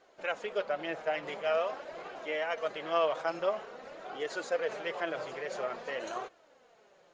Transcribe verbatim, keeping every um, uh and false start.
El tráfico también está indicado que ha continuado bajando y eso se refleja en los ingresos de Antel, ¿no?